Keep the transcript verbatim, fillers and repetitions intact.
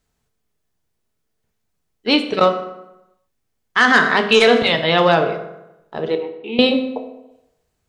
Listo. Ajá, aquí ya lo estoy viendo, ya lo voy a abrir. Abrir aquí.